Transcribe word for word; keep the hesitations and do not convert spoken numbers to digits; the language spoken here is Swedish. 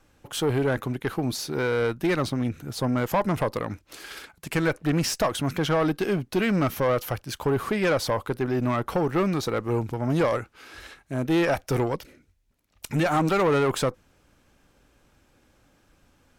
Också hur den här kommunikationsdelen som, som Fabian pratar om. Det kan lätt bli misstag, så man kanske ha lite utrymme för att faktiskt korrigera saker, att det blir några korrundor så där beroende på vad man gör. Det är ett råd. Det andra rådet är också att